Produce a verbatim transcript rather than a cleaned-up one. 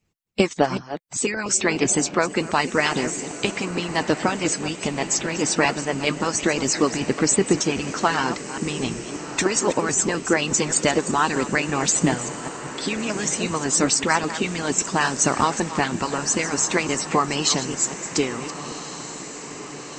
If the cirrostratus is broken fibratus, it can mean that the front is weak and that stratus rather than nimbostratus will be the precipitating cloud, meaning drizzle or snow grains instead of moderate rain or snow. Cumulus-humulus or stratocumulus clouds are often found below cirrostratus formations, due